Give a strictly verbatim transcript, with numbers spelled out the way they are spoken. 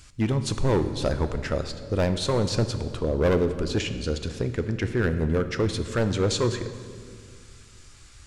You don't suppose, I hope and trust, that I am so insensible to our relative positions as to think of interfering in your choice of friends or associates.